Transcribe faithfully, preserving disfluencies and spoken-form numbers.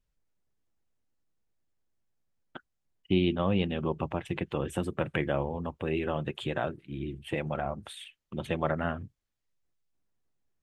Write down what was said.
Sí, ¿no? Y en Europa parece que todo está súper pegado, uno puede ir a donde quiera y se demora, pues, no se demora nada.